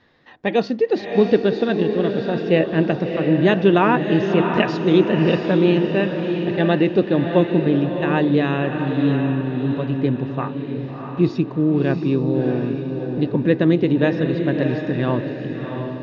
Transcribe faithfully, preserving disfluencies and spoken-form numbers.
Perché ho sentito s molte persone, addirittura una persona si è è andata a fare un viaggio là e si è trasferita direttamente, perché m'ha detto che è un po' come l'Italia di un un po' di tempo fa, più sicura, più quindi completamente diversa rispetto agli stereotipi.